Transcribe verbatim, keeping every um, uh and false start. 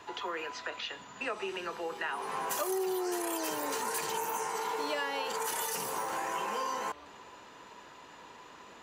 Laboratory inspection. We are beaming aboard now. Oh! Yikes.